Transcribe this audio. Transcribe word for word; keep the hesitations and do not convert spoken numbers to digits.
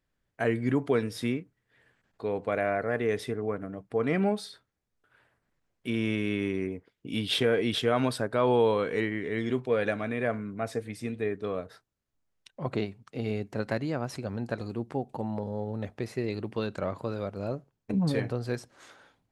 al grupo en sí, como para agarrar y decir, bueno, nos ponemos y, y, lle- y llevamos a cabo el, el grupo de la manera más eficiente de todas. Ok, eh, trataría básicamente al grupo como una especie de grupo de trabajo de verdad. Sí, Entonces,